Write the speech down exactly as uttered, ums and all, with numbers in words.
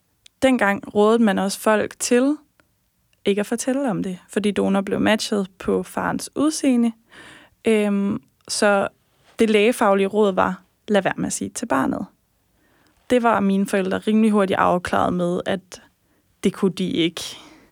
Dengang rådede man også folk til ikke at fortælle om det, fordi donor blev matchet på farens udseende. Øhm, så det lægefaglige råd var, lad være med at sige til barnet. Det var mine forældre rimelig hurtigt afklaret med, at det kunne de ikke.